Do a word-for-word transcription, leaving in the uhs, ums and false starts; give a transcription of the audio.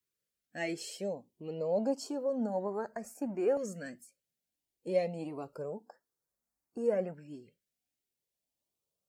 А еще много чего нового о себе узнать. И о мире вокруг, и о любви.